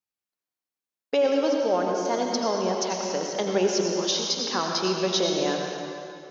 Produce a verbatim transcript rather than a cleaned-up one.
Bailey was born in San Antonio, Texas, and raised in Washington County, Virginia.